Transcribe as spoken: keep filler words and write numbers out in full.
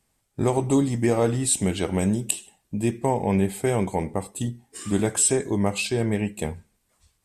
L'ordolibéralisme germanique dépend en effet en grande partie de l'accès au marché américain.